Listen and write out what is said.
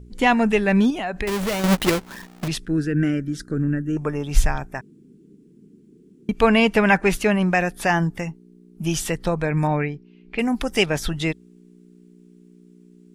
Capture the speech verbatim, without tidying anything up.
Mettiamo della mia, per esempio, rispose Mavis con una debole risata. Mi ponete una questione imbarazzante, disse Tobermory, che non poteva suggerire